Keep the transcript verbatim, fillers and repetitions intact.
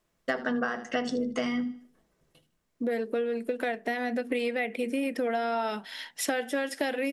तो अपन बात कर लेते हैं। बिल्कुल बिल्कुल करते हैं। मैं तो फ्री बैठी थी, थोड़ा सर्च वर्च कर रही